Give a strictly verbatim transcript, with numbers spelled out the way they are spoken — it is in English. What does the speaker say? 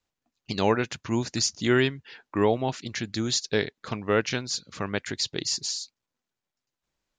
In order to prove this theorem, Gromov introduced a convergence for metric spaces.